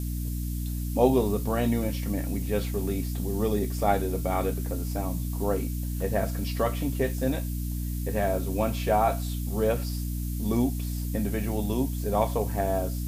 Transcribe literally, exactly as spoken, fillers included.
Mogul is a brand new instrument we just released. We're really excited about it because it sounds great. It has construction kits in it. It has one-shots, riffs, loops, individual loops. It also has